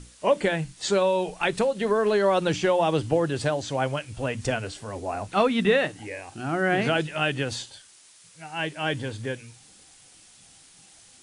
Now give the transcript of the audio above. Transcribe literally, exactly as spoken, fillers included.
Okay, so I told you earlier on the show I was bored as hell, so I went and played tennis for a while. Oh, you did? Yeah. All right. I, I just, I, I just didn't.